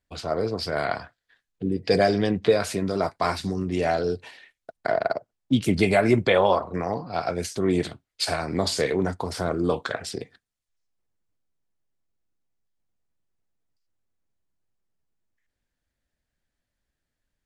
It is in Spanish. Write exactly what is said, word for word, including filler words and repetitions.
¿sabes? O sea, literalmente haciendo la paz mundial, ah, y que llegue alguien peor, ¿no? A, a destruir. O sea, no sé, una cosa loca, sí.